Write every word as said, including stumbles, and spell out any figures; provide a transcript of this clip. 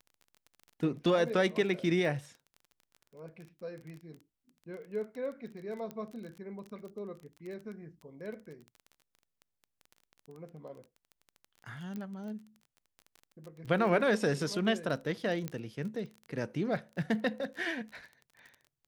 ¿Tú, tú, tú ahí qué elegirías? No, es que sí está difícil. Yo, yo creo que sería más fácil decir en voz alta todo lo que piensas y esconderte por una semana. Ah, la madre. Sí, porque si Bueno, bueno, esa, esa es una de... estrategia inteligente, creativa.